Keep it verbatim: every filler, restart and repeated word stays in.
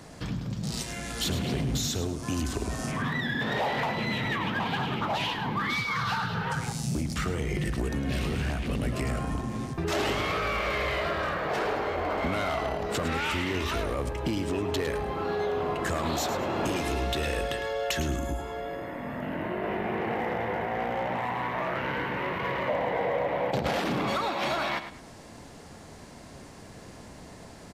Something so evil. We prayed it would never happen again. Now, from the creator of Evil Dead comes Evil Dead two.